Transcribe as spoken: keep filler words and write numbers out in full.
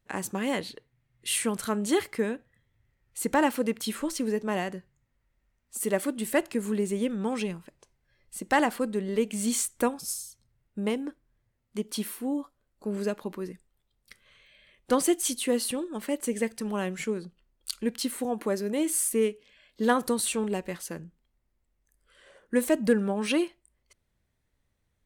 à ce mariage. Je suis en train de dire que c'est pas la faute des petits fours si vous êtes malade. C'est la faute du fait que vous les ayez mangés, en fait. C'est pas la faute de l'existence même des petits fours qu'on vous a proposés. Dans cette situation, en fait, c'est exactement la même chose. Le petit four empoisonné, c'est l'intention de la personne. Le fait de le manger,